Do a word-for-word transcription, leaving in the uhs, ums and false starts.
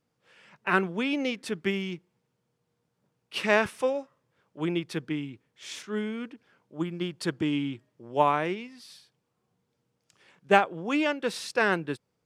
And we need to be careful, we need to be shrewd, we need to be wise, that we understand as